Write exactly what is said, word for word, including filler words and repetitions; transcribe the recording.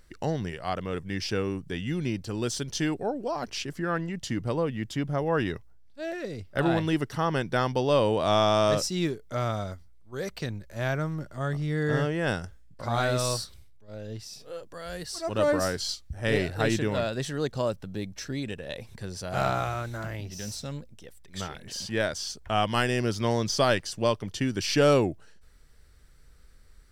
the only automotive news show that you need to listen to or watch if you're on YouTube. Hello, YouTube. How are you? Hey. Everyone Hi. Leave a comment down below. Uh, I see you. Uh, Rick and Adam are here. Oh, uh, yeah. Bryce. Bryce. What up, Bryce? What up, what up Bryce? Bryce? Hey, yeah, how you should, doing? Uh, they should really call it the Big Tree today because uh, oh, nice. You're doing some gift exchange. Nice, yes. Uh, my name is Nolan Sykes. Welcome to the show.